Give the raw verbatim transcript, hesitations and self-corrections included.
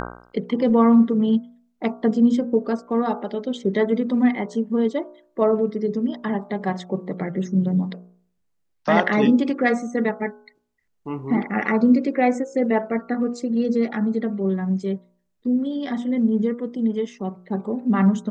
এর থেকে বরং তুমি একটা জিনিসে ফোকাস করো আপাতত, সেটা যদি তোমার অ্যাচিভ হয়ে যায় পরবর্তীতে তুমি আর একটা কাজ করতে পারবে সুন্দর মতো। তা আর ঠিক। আইডেন্টিটি ক্রাইসিসের ব্যাপার, হুম হুম। হ্যাঁ, আর আইডেন্টিটি ক্রাইসিসের ব্যাপারটা হচ্ছে গিয়ে যে আমি যেটা বললাম যে তুমি আসলে নিজের প্রতি নিজের সৎ থাকো, মানুষ